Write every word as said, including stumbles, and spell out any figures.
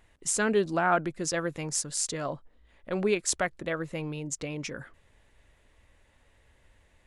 It sounded loud because everything's so still, and we expect that everything means danger.